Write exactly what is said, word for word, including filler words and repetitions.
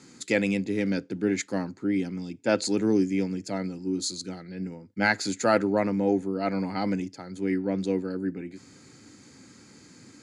getting into him at the British Grand Prix. I mean, like, that's literally the only time that Lewis has gotten into him. Max has tried to run him over, I don't know how many times, where he runs over everybody.